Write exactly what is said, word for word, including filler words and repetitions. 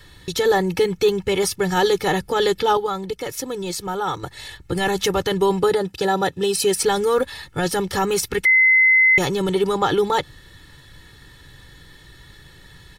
Di Jalan Genting Peres Berhala ke arah Kuala Kelawang dekat Semenyih semalam. Pengarah Jabatan Bomba dan Penyelamat Malaysia Selangor, Nur Azam Khamis berkata pihaknya menerima maklumat